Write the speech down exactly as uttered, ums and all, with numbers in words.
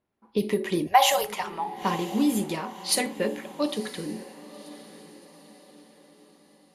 est peuplée majoritairement par les Guiziga, seul peuple autochtone.